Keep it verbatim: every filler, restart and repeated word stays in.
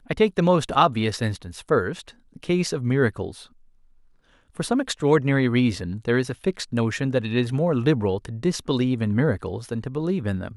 I take the most obvious instance first, the case of miracles. For some extraordinary reason, there is a fixed notion that it is more liberal to disbelieve in miracles than to believe in them.